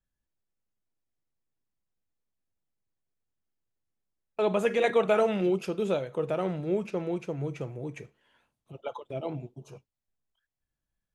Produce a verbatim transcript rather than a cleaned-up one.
Lo que pasa es que la cortaron mucho, tú sabes, cortaron mucho, mucho, mucho, mucho. La cortaron mucho.